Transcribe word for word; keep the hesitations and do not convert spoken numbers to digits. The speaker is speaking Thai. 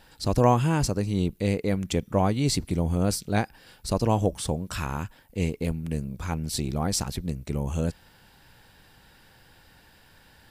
สทรห้าสัตหีบ เอ เอ็ม เจ็ดร้อยยี่สิบ กิโลเฮิรตซ์และสทรหกสงขลา เอ เอ็ม หนึ่งพันสี่ร้อยสามสิบเอ็ด กิโลเฮิรตซ์